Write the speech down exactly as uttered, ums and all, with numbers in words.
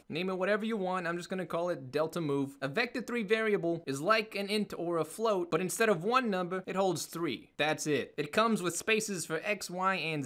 Name it whatever you want, I'm just gonna call it delta move. A vector three variable is like an int or a float, but instead of one number, it holds three. That's it. It comes with spaces for x, y, and